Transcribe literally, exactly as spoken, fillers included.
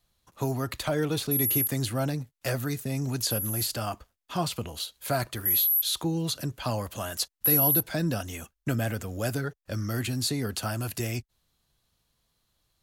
who work tirelessly to keep things running, everything would suddenly stop. Hospitals, factories, schools, and power plants, they all depend on you. No matter the weather, emergency, or time of day,